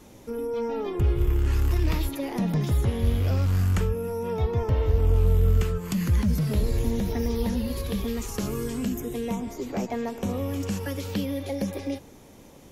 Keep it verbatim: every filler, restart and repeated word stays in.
Write down my poems for the few that looked at me.